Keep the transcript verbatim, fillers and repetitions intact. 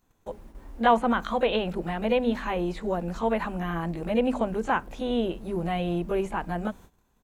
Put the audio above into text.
เราสมัครเข้าไปเองถูกไหมไม่ได้มีใครชวนเข้าไปทำงานหรือไม่ได้มีคนรู้จักที่อยู่ในบริษัทนั้นมา